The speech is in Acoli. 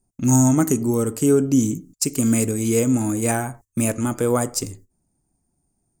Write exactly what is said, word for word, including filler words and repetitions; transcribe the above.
Moo ma kiguro ki odi ci kimedo iye moo yaa mit ma pe wacci.